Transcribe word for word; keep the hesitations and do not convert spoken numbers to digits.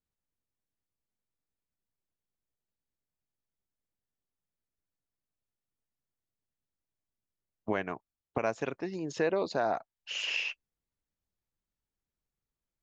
Bueno, para serte sincero, o sea,